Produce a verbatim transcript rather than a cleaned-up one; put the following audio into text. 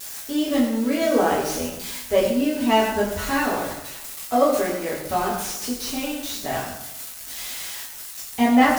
even realizing that you have the power over your thoughts to change them. And that's